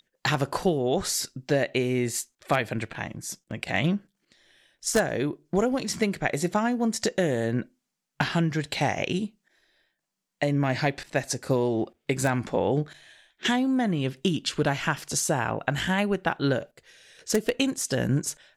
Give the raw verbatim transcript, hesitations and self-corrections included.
have a course that is five hundred pounds, okay? So what I want you to think about is if I wanted to earn one hundred K in my hypothetical example, how many of each would I have to sell and how would that look? So for instance,